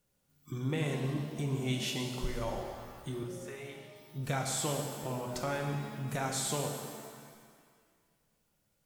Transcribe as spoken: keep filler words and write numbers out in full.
Men in Haitian Creole, you would say garçon. One more time, garçon.